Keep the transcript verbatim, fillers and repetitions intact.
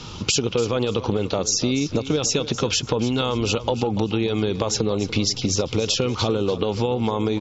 przygotowywania dokumentacji. Natomiast ja tylko przypominam, że obok budujemy basen olimpijski z zapleczem, halę lodową, mamy